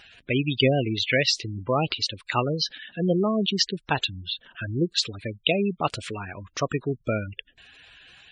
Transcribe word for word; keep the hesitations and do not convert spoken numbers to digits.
Baby girl is dressed in the brightest of colours and the largest of patterns, and looks like a gay butterfly or tropical bird.